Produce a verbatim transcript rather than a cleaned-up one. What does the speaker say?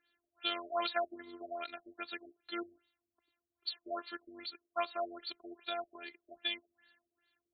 So what is happening in the one? I think that's like a good sport for teams outside like support staff. Like I think